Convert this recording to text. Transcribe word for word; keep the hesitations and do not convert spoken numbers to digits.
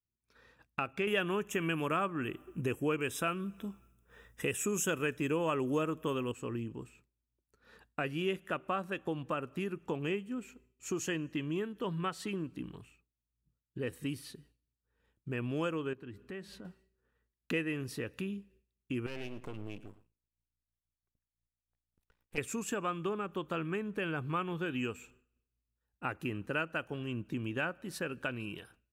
Aquella noche memorable de Jueves Santo, Jesús se retiró al huerto de los Olivos. Allí es capaz de compartir con ellos sus sentimientos más íntimos. Les dice: me muero de tristeza, quédense aquí y velen conmigo. Jesús se abandona totalmente en las manos de Dios, a quien trata con intimidad y cercanía.